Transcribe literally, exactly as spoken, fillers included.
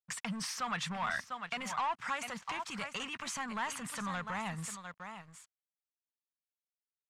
and so much more. So much and more. Is all priced and at fifty to eighty percent less than similar brands. Similar brands.